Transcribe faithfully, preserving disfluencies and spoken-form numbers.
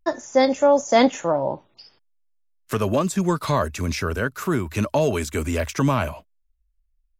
Central Central. For the ones who work hard to ensure their crew can always go the extra mile,